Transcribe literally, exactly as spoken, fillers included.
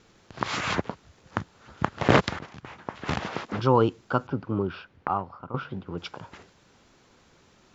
джой как ты думаешь ал хорошая девочка